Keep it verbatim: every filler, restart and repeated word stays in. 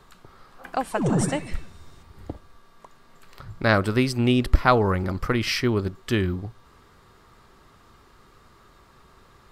Oh, fantastic. Now, do these need powering? I'm pretty sure they do.